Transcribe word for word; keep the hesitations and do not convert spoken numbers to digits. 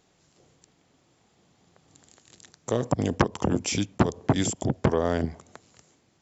как мне подключить подписку прайм